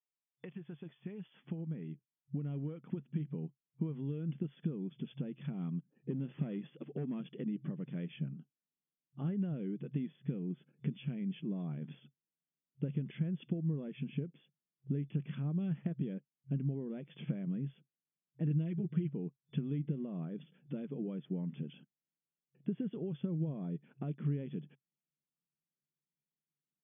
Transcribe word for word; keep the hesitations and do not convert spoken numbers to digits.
It is a success for me when I work with people who have learned the skills to stay calm in the face of almost any provocation. I know that these skills can change lives. They can transform relationships, lead to calmer, happier, and more relaxed families, and enable people to lead the lives they've always wanted. This is also why I created